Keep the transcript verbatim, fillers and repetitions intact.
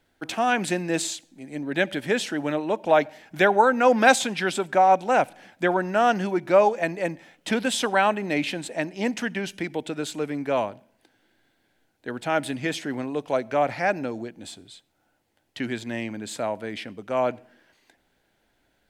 There were times in this, in redemptive history, when it looked like there were no messengers of God left. There were none who would go and, and to the surrounding nations and introduce people to this living God. There were times in history when it looked like God had no witnesses to His name and His salvation, but God